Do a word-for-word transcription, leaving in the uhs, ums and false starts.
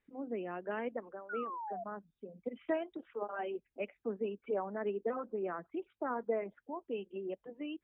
Muzejā gaidam gan lielus, gan mazus interesantus, lai ekspozīcijā un arī daudzajās izstādēs kopīgi iepazītu